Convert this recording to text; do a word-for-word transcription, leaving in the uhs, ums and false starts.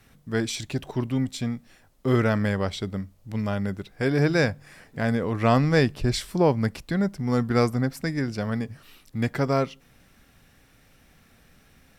Ve şirket kurduğum için öğrenmeye başladım bunlar nedir. Hele hele yani o runway, cash flow, nakit yönetim, bunları birazdan hepsine geleceğim. Hani ne kadar